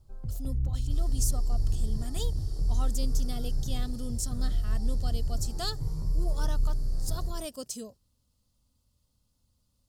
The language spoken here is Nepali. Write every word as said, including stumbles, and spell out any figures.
आफ्नो पहिलो विश्वकप खेलमा नै अर्जेन्टिनाले क्यामरुनसँग हार्नु परेपछि त ऊ अरकच्च परेको थियो।